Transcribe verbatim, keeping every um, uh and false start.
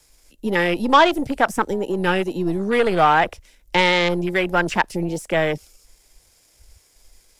you know, you might even pick up something that you know that you would really like, and you read one chapter and you just go,